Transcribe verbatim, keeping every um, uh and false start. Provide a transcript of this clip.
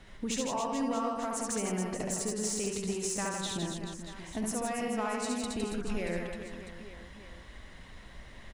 We shall all be well cross-examined as to the state of the establishment, and so I advise you to be prepared.